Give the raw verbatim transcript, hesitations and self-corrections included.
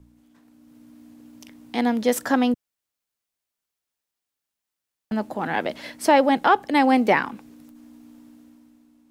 And I'm just coming in the corner of it. So I went up and I went down.